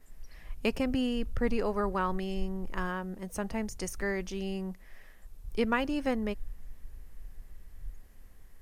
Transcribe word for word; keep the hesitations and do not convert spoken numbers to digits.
It can be pretty overwhelming um, and sometimes discouraging. It might even make